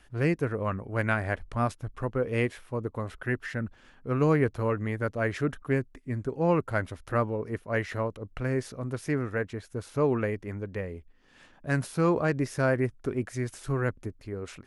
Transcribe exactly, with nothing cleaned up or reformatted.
Later on, when I had passed the proper age for the conscription, a lawyer told me that I should get into all kinds of trouble if I showed a place on the civil register so late in the day. And so I decided to exist surreptitiously.